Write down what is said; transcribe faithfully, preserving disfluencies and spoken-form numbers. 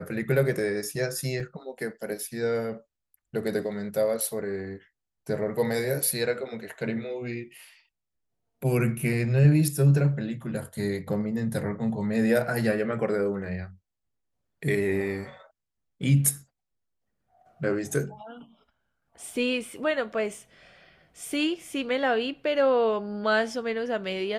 película que te decía, sí, es como que parecida lo que te comentaba sobre terror comedia, sí era como que Scary Movie, porque no he visto otras películas que combinen terror con comedia. Ah, ya, ya me acordé de una ya. Eh, It, ¿la viste? Sí, sí, bueno, pues sí, sí me la vi, pero más o menos a medias